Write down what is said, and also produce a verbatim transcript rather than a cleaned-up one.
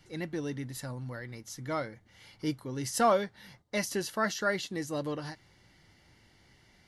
inability to tell him where he needs to go. Equally so, Esther's frustration is levelled at